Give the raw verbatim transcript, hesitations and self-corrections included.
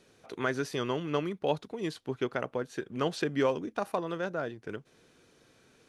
Mas assim, eu não, não me importo com isso, porque o cara pode ser, não ser biólogo e tá falando a verdade, entendeu?